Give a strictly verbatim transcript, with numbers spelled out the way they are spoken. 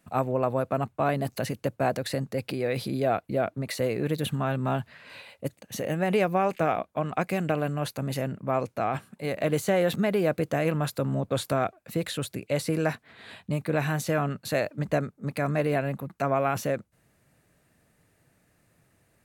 avulla voi panna painetta sitten päätöksentekijöihin ja, ja miksei yritysmaailmaan. Että se median valta on agendalle nostamisen valtaa. Eli se, jos media pitää ilmastonmuutosta fiksusti esillä, niin kyllähän se on se, mitä, mikä on median niin kuin tavallaan se